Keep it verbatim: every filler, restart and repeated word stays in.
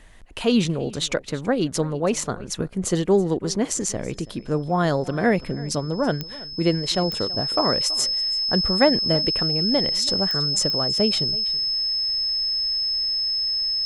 Occasional destructive raids on the wastelands were considered all that was necessary to keep the wild Americans on the run within the shelter of their forests, and prevent their becoming a menace to the Han civilization.